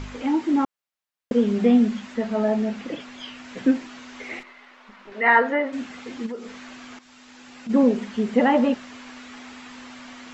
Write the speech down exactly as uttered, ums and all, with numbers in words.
É um final surpreendente que você fala, não acredito. Às vezes, Dusky, você vai ver